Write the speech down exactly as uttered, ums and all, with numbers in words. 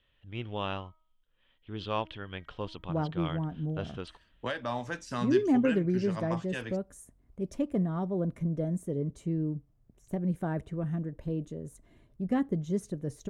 Meanwhile, he resolved to remain close upon his guard, lest those... Ouais, bah en fait, c'est un des problèmes que j'ai remarqué avec... Books? They take a novel and condense it into seventy-five to one hundred pages. You got the gist of the story.